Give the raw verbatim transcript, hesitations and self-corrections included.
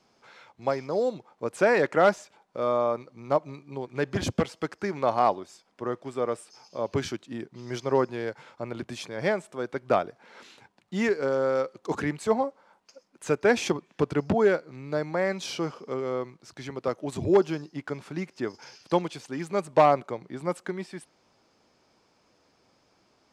майном – оце якраз ну, найбільш перспективна галузь, про яку зараз пишуть і міжнародні аналітичні агентства і так далі. І, е, окрім цього, це те, що потребує найменших, е, скажімо так, узгоджень і конфліктів, в тому числі і з Нацбанком, і з Нацкомісією